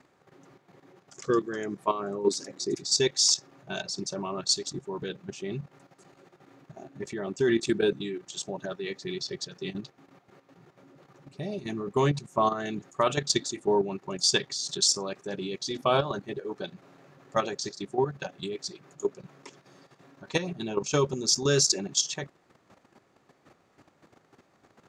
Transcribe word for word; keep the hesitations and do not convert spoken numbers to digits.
program files x eighty-six, uh, since I'm on a sixty-four bit machine. Uh, if you're on thirty-two bit, you just won't have the x eighty-six at the end. Okay, and we're going to find Project sixty-four one point six. Just select that E X E file and hit open. project sixty-four dot E X E, open. Okay, and it'll show up in this list, and it's checked